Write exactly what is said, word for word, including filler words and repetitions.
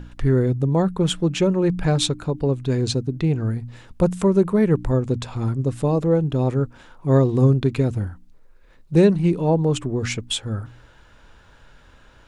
period, the Marquess will generally pass a couple of days at the deanery, but for the greater part of the time the father and daughter are alone together. Then he almost worships her.